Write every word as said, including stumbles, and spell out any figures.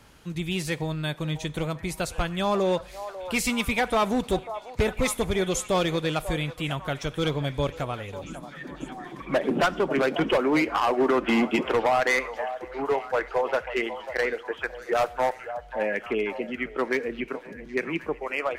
Divise con, con il centrocampista spagnolo. Che significato ha avuto per questo periodo storico della Fiorentina un calciatore come Borja Valero? Beh, intanto prima di tutto a lui auguro di, di trovare nel futuro qualcosa che gli crei lo stesso entusiasmo eh, che, che gli, riprove, gli, pro, gli riproponeva in